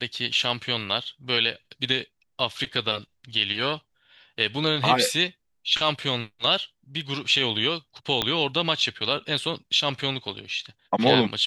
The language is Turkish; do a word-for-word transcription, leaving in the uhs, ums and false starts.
Daki şampiyonlar böyle bir de Afrika'dan geliyor. E, bunların Ay, hepsi şampiyonlar bir grup şey oluyor, kupa oluyor. Orada maç yapıyorlar. En son şampiyonluk oluyor işte. ama Final oğlum maçı.